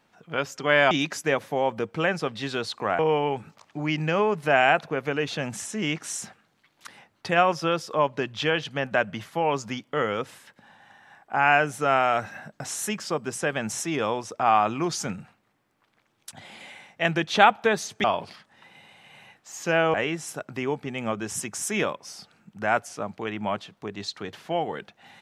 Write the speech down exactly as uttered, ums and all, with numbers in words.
Verse twelve speaks, therefore, of the plans of Jesus Christ. So we know that Revelation six tells us of the judgment that befalls the earth as uh, six of the seven seals are loosened. And the chapter speaks. So is the opening of the six seals. That's um, pretty much pretty straightforward.